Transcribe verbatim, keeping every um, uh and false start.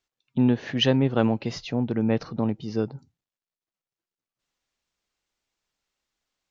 Il ne fut jamais vraiment question de le mettre dans l'épisode.